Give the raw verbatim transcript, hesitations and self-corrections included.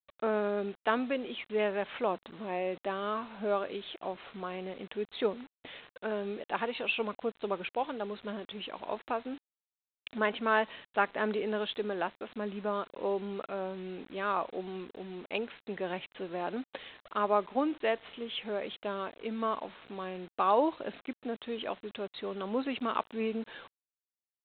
ähm, dann bin ich sehr, sehr flott, weil da höre ich auf meine Intuition. Ähm, da hatte ich auch schon mal kurz drüber gesprochen, da muss man natürlich auch aufpassen. Manchmal sagt einem die innere Stimme, lass das mal lieber, um, ähm, ja, um, um Ängsten gerecht zu werden. Aber grundsätzlich höre ich da immer auf meinen Bauch. Es gibt natürlich auch Situationen, da muss ich mal abwägen,